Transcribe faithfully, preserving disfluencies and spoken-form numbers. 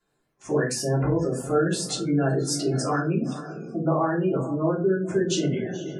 For example, the First United States Army and the Army of Northern Virginia.